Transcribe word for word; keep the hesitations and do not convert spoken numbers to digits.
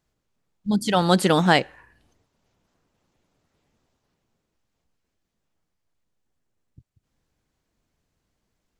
もちろん、もちろん、はい。